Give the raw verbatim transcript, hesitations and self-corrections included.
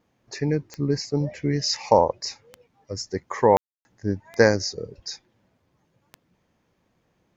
He continued to listen to his heart as they crossed the desert.